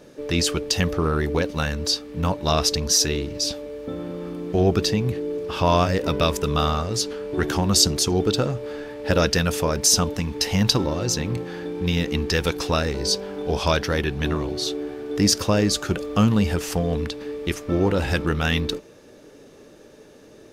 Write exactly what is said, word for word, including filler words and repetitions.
These were temporary wetlands, not lasting seas. Orbiting high above the Mars, reconnaissance orbiter had identified something tantalising near Endeavour clays or hydrated minerals. These clays could only have formed if water had remained